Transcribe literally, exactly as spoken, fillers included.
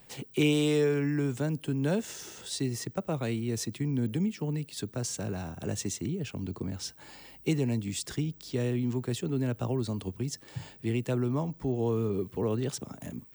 Et le vingt-neuf, c'est, c'est pas pareil. C'est une demi-journée qui se passe à la, à la C C I, la Chambre de commerce et de l'industrie, qui a une vocation à donner la parole aux entreprises, véritablement pour, euh, pour leur dire,